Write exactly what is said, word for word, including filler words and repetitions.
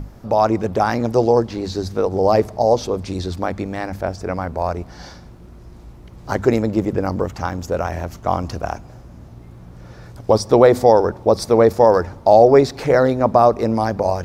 body, the dying of the Lord Jesus, the life also of Jesus might be manifested in my body. I couldn't even give you the number of times that I have gone to that. What's the way forward? What's the way forward? Always carrying about in my body